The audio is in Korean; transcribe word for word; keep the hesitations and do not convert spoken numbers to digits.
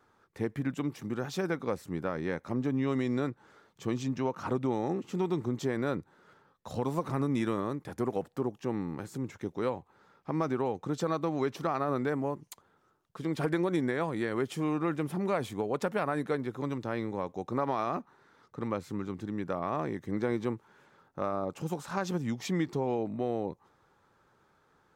대피를 좀 준비를 하셔야 될 것 같습니다. 예, 감전 위험이 있는 전신주와 가로등, 신호등 근처에는 걸어서 가는 일은 되도록 없도록 좀 했으면 좋겠고요. 한마디로 그렇지 않아도 외출을 안 하는데 뭐 그중 잘된 건 있네요. 예, 외출을 좀 삼가하시고 어차피 안 하니까 이제 그건 좀 다행인 것 같고 그나마 그런 말씀을 좀 드립니다. 예, 굉장히 좀 아, 초속 사십에서 육십 미터 뭐